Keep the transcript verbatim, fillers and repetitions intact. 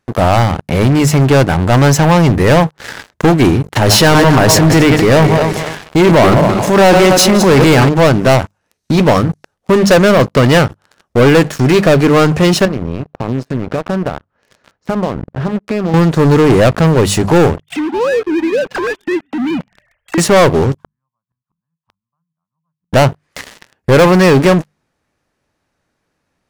애인이 생겨 난감한 상황인데요. 보기 다시 한번 말씀드릴게요. 일 번 쿨하게 친구에게 양보한다. 이 번 혼자면 어떠냐? 원래 둘이 가기로 한 펜션이니 광순이가 간다. 삼 번 함께 모은 돈으로 예약한 것이고 취소하고 나 여러분의 의견